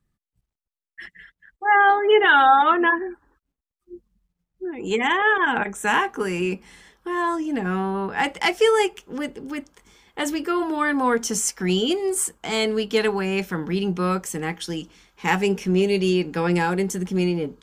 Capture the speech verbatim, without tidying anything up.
Well, you know, not, yeah, exactly. Well, you know, I I feel like with with as we go more and more to screens and we get away from reading books and actually having community and going out into the community and